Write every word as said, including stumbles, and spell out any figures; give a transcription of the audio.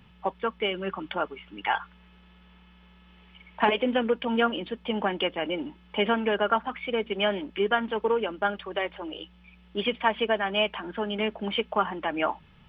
법적 대응을 검토하고 있습니다. 바이든 전 부통령 인수팀 관계자는 대선 결과가 확실해지면 일반적으로 연방조달청이 이십사 시간 안에 당선인을 공식화한다며